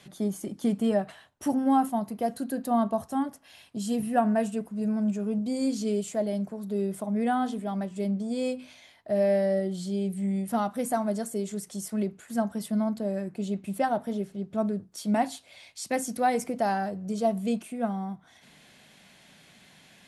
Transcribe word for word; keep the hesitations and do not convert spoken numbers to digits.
qui, est- qui était euh, pour moi, enfin en tout cas tout autant importante. J'ai vu un match de Coupe du Monde du rugby, j'ai, je suis allée à une course de Formule un, j'ai vu un match de N B A, euh, j'ai vu, enfin après ça on va dire c'est les choses qui sont les plus impressionnantes euh, que j'ai pu faire. Après j'ai fait plein de petits matchs. Je sais pas si toi, est-ce que tu as déjà vécu un,